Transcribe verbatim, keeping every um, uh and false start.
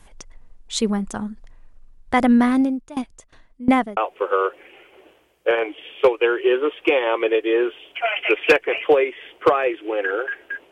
it," she went on, "that a man in debt never..." out for her. And so there is a scam, and it is the second place prize winner.